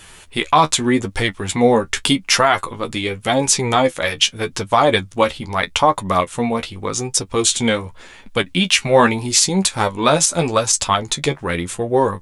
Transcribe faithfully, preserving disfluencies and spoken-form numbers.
He ought to read the papers more to keep track of the advancing knife edge that divided what he might talk about from what he wasn't supposed to know. But each morning he seemed to have less and less time to get ready for work.